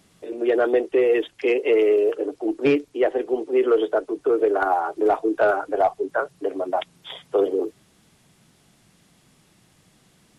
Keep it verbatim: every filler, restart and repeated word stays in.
muy llanamente es que eh, cumplir y hacer cumplir los estatutos de la de la Junta de la Junta de Hermandad. Entonces, bueno,